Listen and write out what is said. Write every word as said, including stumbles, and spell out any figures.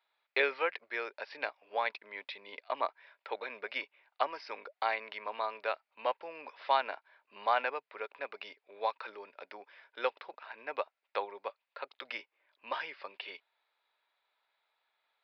Albert bill ꯑꯁꯤꯅ white ꯃ꯭ꯌꯨꯇꯤꯅꯤ ꯑꯃ ꯊꯣꯛꯍꯟꯕꯒꯤ ꯑꯃꯁꯨꯡ ꯑꯥꯏꯟꯒꯤ ꯃꯃꯥꯡꯗ ꯃꯄꯨꯡ ꯐꯥꯅ ꯃꯥꯟꯅꯕ ꯄꯨꯔꯛꯅꯕꯒꯤ ꯋꯥꯈꯜꯂꯣꯟ ꯑꯗꯨ ꯂꯧꯊꯣꯛꯍꯟꯅꯕ ꯇꯧꯔꯨꯕ ꯈꯛꯇꯨꯒꯤ ꯃꯍꯩ ꯐꯪꯈꯤ꯫